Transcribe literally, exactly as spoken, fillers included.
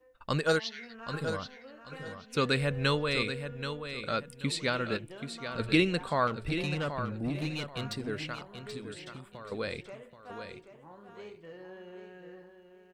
On the other, on the other, on the other. So they had no way. So they had no way. Uh, Q C Auto did of getting the car, of picking it up, and moving it into their shop. Into their shop. Too far away. Away.